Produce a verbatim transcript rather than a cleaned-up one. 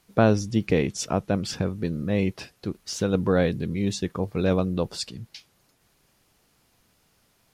past decades attempts have been made to celebrate the music of Lewandowski.